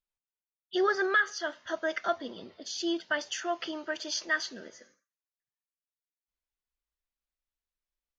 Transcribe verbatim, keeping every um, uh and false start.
He was a master of public opinion achieved by stroking British nationalism.